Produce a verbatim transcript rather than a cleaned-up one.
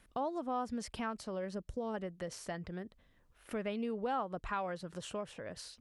All of Ozma's counselors applauded this sentiment, for they knew well the powers of the sorceress.